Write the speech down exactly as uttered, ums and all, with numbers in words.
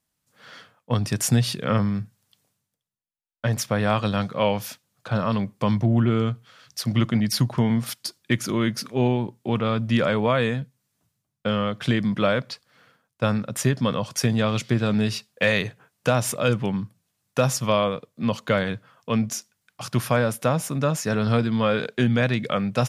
Und jetzt nicht ähm, ein, zwei Jahre lang auf, keine Ahnung, Bambule, Zum Glück in die Zukunft, X O X O oder D I Y äh, kleben bleibt, dann erzählt man auch zehn Jahre später nicht, ey, das Album, das war noch geil. Und ach, du feierst das und das? Ja, dann hör dir mal Illmatic an. Das